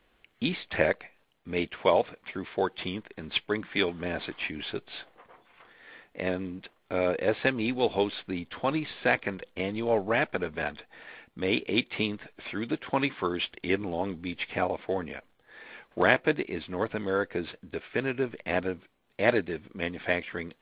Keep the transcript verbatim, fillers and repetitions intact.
East Tech, May twelfth through fourteenth in Springfield, Massachusetts. And uh, S M E will host the twenty-second Annual Rapid event, May eighteenth through the twenty-first in Long Beach, California. Rapid is North America's definitive additive, additive manufacturing